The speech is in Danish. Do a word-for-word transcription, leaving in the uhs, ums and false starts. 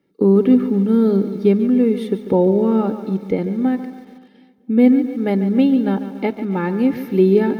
otte hundrede hjemløse borgere i Danmark, men man mener, at mange flere